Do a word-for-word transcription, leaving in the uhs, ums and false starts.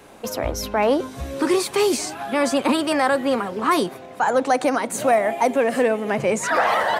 Race, right? Look at his face. I've never seen anything that ugly in my life. If I looked like him, I'd swear I'd put a hood over my face.